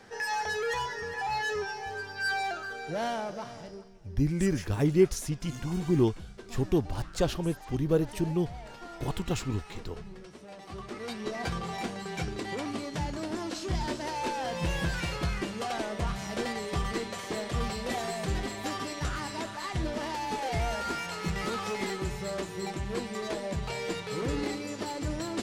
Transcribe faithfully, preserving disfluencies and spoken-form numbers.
দিল্লির guided city ট্যুরগুলো ছোট বাচ্চা সমেত পরিবারের জন্য কতটা সুরক্ষিত?